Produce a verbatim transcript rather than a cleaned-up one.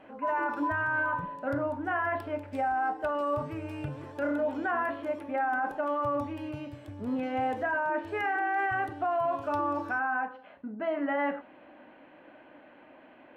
Zgrabna równa się kwiatowi, równa się kwiatowi. Nie da się pokochać byle